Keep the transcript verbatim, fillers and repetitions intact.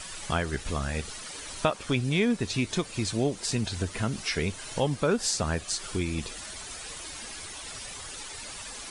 I replied. But we knew that he took his walks into the country on both sides Tweed.